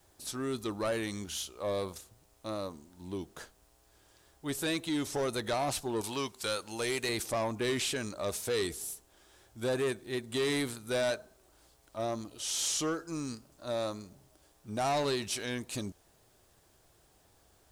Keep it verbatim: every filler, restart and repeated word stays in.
through the writings of um, Luke. We thank you for the Gospel of Luke that laid a foundation of faith, that it, it gave that um, certain um, knowledge and con